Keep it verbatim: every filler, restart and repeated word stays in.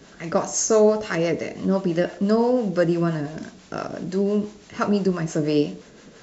I got so tired that nobody nobody wanna uh do help me do my survey